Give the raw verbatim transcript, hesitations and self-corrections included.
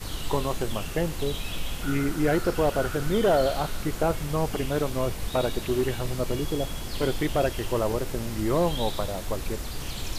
conoces más gente y, y ahí te puede aparecer, mira, quizás no, primero no es para que tú dirijas una película, pero sí para que colabores en un guión o para cualquier